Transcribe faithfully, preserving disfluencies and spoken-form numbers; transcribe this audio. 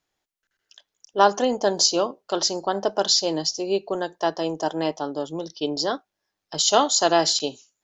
L'altra intenció, que el cinquanta per cent estigui connectat a Internet el dos mil quinze, això serà així.